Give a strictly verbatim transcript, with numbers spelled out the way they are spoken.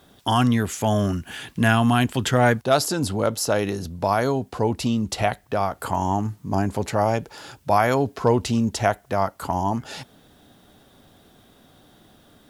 on your phone. Now, Mindful Tribe, Dustin's website is bioprotein tech dot com. Mindful Tribe, bioprotein tech dot com.